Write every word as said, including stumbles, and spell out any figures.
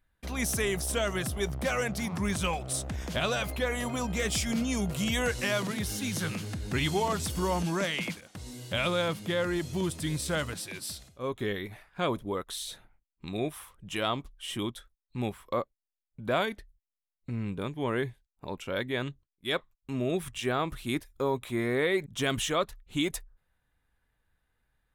Safe service with guaranteed results. L F Carry will get you new gear every season. Rewards from Raid. L F Carry boosting services. Okay, how it works? Move, jump, shoot, move. Uh, died? Mm, don't worry, I'll try again. Yep, move, jump, hit. Okay, jump shot, hit.